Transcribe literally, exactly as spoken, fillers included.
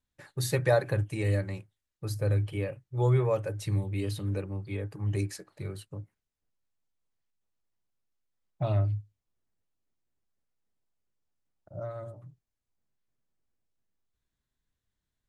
उससे प्यार करती है या नहीं, उस तरह की है। वो भी बहुत अच्छी मूवी है, सुंदर मूवी है, तुम देख सकते हो उसको। हाँ। अ,